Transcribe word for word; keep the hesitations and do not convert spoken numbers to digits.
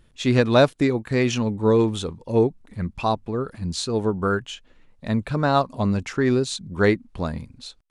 She had left the occasional groves of oak and poplar and silver birch and come out on the treeless Great Plains.